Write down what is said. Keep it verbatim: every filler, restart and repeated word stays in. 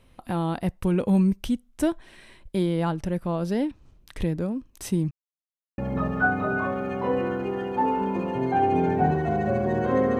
uh, Apple HomeKit e altre cose, credo, sì.